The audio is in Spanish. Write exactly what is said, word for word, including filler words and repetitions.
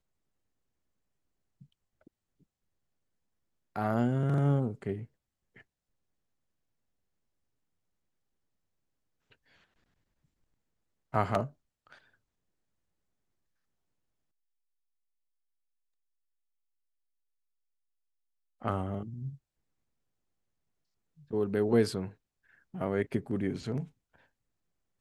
Ah, ok. Ajá. Ah, se vuelve hueso. A ver, qué curioso.